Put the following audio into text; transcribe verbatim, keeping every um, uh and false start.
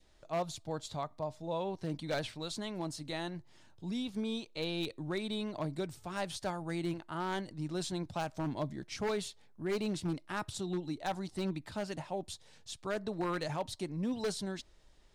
of Sports Talk Buffalo. Thank you guys for listening. Once again, leave me a rating or a good five-star rating on the listening platform of your choice. Ratings mean absolutely everything because it helps spread the word. It helps get new listeners